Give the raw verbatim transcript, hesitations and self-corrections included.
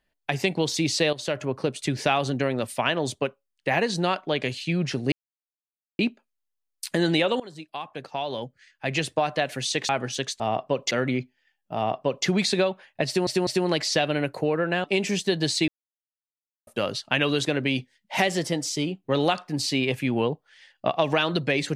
I think we'll see sales start to eclipse two thousand during the finals, but that is not like a huge leap. And then the other one is the Optic Holo. I just bought that for six five or six, uh, about thirty, uh, about two weeks ago. It's doing, it's doing, it's doing like seven and a quarter now. Interested to see what it does. I know there's going to be hesitancy, reluctancy, if you will, uh, around the base, which